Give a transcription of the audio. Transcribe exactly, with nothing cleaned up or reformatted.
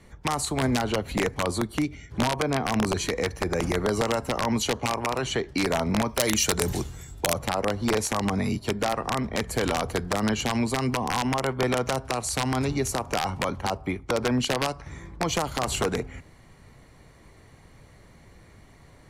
معصومه نجفی پازوکی معاون آموزش ابتدایی وزارت آموزش و پرورش ایران مدعی شده بود با طراحی سامانه‌ای که در آن اطلاعات دانش آموزان با آمار ولادت در سامانه ثبت احوال تطبیق داده می شود مشخص شده